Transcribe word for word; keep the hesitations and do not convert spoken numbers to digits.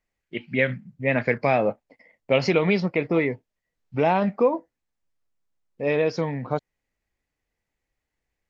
y bien, bien afelpado. Pero sí, lo mismo que el tuyo. Blanco, eres un